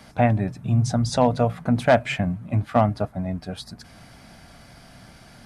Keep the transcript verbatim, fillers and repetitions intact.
suspended in some sort of contraption in front of an interested